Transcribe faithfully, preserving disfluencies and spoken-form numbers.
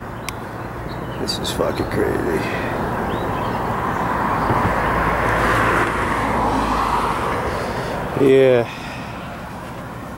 This is fucking crazy. Yeah.